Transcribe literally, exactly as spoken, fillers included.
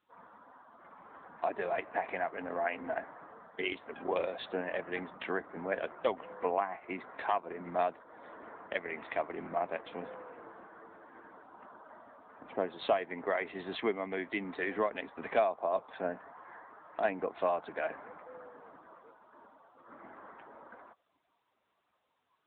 I do hate packing up in the rain though. It is the worst, and everything's dripping wet. The dog's black, he's covered in mud. Everything's covered in mud actually. I suppose the saving grace is the swim I moved into is right next to the car park, so I ain't got far to go.